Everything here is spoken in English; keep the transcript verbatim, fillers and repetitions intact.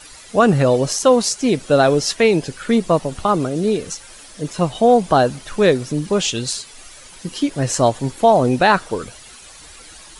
One hill was so steep that I was fain to creep up upon my knees, and to hold by the twigs and bushes, to keep myself from falling backward.